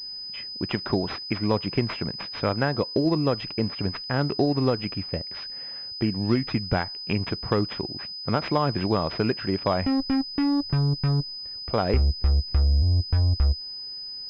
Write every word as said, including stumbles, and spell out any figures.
which of course is Logic Instruments. So I've now got all the Logic Instruments and all the Logic effects being routed back into Pro Tools, and that's live as well. So literally if I play,